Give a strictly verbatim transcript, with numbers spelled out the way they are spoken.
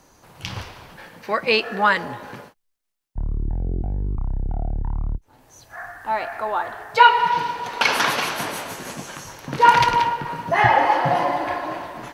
four eight one. All right, go wide. Jump! Jump!